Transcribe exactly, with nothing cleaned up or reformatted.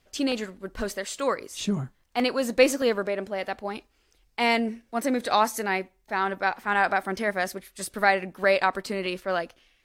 teenagers would post their stories. Sure. And it was basically a verbatim play at that point. And once I moved to Austin, I found about found out about Frontierfest, which just provided a great opportunity for like